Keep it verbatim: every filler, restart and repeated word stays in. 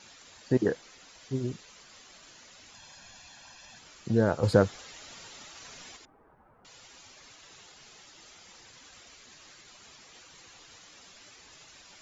Sí, ya. Ujú. Ya, o sea,